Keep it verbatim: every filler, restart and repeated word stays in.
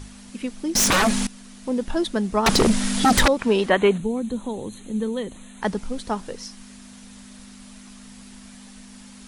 If you please, sir, when the postman brought it, he told me that they'd bored the holes in the lid at the post office.